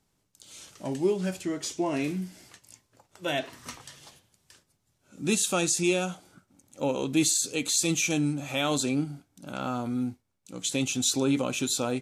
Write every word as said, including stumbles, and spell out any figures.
I will have to explain that this face here, or this extension housing, um, or extension sleeve I should say,